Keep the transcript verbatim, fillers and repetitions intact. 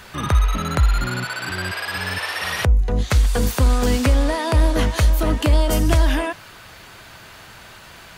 I'm falling in love, forgetting the hurt.